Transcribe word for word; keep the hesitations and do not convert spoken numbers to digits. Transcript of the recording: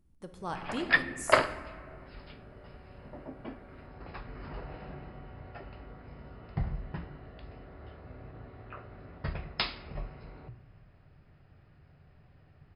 The plot deepens.